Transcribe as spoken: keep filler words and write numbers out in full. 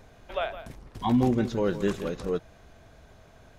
I'm moving towards this way, towards